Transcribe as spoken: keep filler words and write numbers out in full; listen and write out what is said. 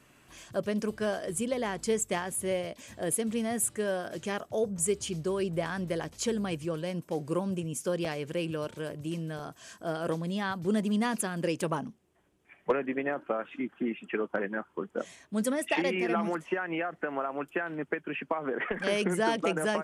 pentru că zilele acestea se, se împlinesc chiar optzeci și doi de ani de la cel mai violent pogrom din istoria evreilor din România. Bună dimineața, Andrei Ciobanu! Bună dimineața și ție și celor care ne ascultă. Mulțumesc tare, și tare la mult. mulți ani, iartă-mă, la mulți ani Petru și Pavel. Exact, exact.